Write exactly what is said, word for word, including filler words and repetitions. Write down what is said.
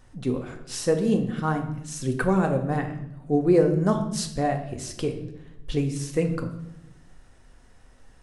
Your Serene Highness require a man who will not spare his skin. Please think of it.